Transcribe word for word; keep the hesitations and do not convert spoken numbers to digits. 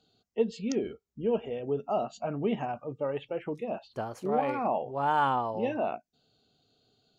It's you. You're here with us, and we have a very special guest. That's right. Wow. Wow. Yeah.